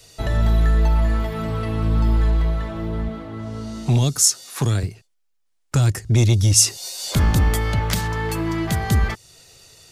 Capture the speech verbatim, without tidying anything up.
Макс Фрай. Так берегись.